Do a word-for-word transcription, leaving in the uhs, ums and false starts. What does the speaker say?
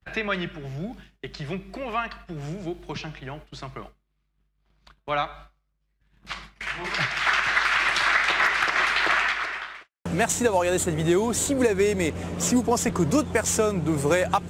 témoigner pour vous et qui vont convaincre pour vous vos prochains clients, tout simplement. Voilà. Merci d'avoir regardé cette vidéo. Si vous l'avez aimé, si vous pensez que d'autres personnes devraient apprendre